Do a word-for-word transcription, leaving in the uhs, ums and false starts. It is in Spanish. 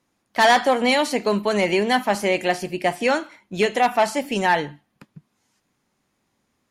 Cada torneo se compone de una fase de clasificación y otra fase final.